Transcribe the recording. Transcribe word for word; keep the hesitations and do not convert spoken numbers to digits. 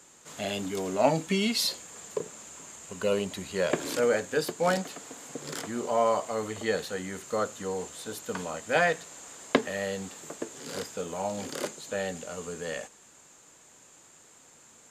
and your long piece will go into here. So at this point you are over here, so you've got your system like that, and with the long stand over there.